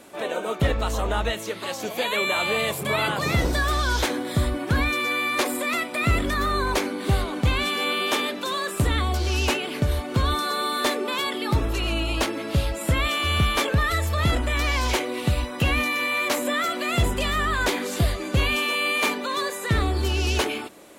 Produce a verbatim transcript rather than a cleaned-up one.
Pero lo que pasa una vez siempre sucede una vez más.